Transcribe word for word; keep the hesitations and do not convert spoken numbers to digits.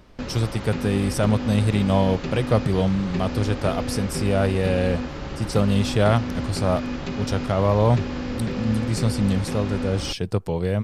Čo sa týka tej samotnej hry, no prekvapilo ma to, že tá absencia je citeľnejšia, ako sa očakávalo. Nikdy som si nemyslel teda, že to poviem.